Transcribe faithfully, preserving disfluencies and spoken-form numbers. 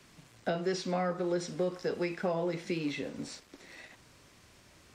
of this marvelous book that we call Ephesians.